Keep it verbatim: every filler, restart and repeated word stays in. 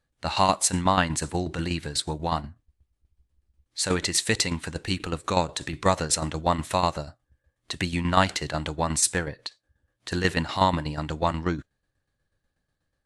the hearts and minds of all believers were one. So it is fitting for the people of God to be brothers under one Father, to be united under one Spirit, to live in harmony under one roof.